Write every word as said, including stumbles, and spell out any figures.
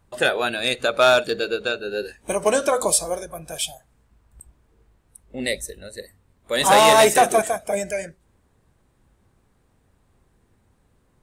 Mostrar, bueno, esta parte, ta, ta, ta, ta, ta. Pero poné otra cosa, a ver de pantalla. Un Excel, no sé. Ponés ah, ahí el ahí Excel. Ahí está, está, está, está bien, está bien.